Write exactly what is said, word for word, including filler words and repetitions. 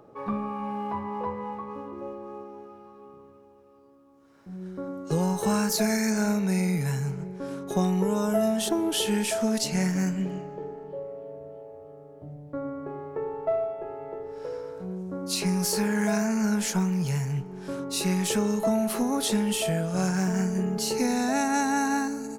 落花醉了梅园，恍若人生是初见。青丝染了双眼，携手共赴尘世万千。